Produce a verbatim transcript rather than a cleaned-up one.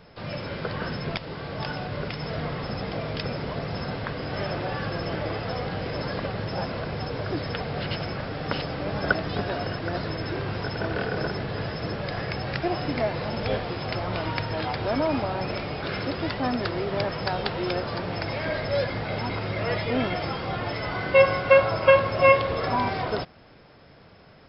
One on one. This is time to read us how to do it. Mm.